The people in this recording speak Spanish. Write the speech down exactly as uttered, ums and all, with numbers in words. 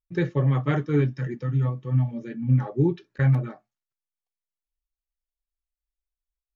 Forma parte del territorio autónomo de Nunavut, Canadá.